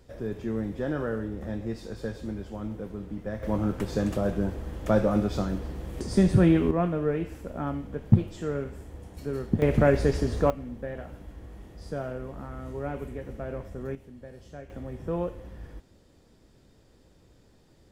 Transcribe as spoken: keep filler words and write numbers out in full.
During January, and his assessment is one that will be back one hundred percent by the by the undersigned. Since we were on the reef, um, the picture of the repair process has gotten better. So uh, we're able to get the boat off the reef in better shape than we thought.